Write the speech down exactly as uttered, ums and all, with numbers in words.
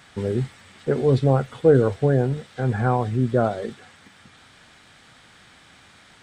It was not clear when and how he died.